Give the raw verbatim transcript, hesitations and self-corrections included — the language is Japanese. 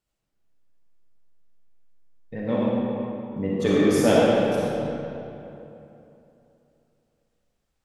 えの、めっちゃうるさい。